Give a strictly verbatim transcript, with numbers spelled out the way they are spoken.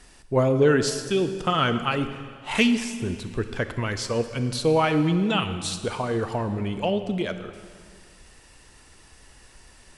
While there is still time, I hasten to protect myself, and so I renounce the higher harmony altogether.